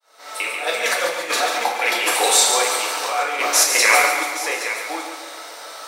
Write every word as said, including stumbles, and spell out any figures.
С этим будет